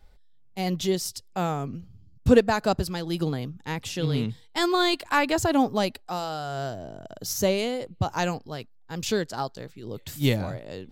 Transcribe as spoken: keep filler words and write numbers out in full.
and just um put it back up as my legal name, actually. Mm-hmm. And like, I guess I don't like uh say it, but I don't like. I'm sure it's out there if you looked yeah. for it.